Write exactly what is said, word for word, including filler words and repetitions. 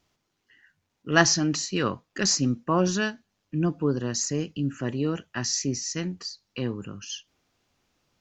La sanció que s'imposa no podrà ser inferior a sis-cents euros.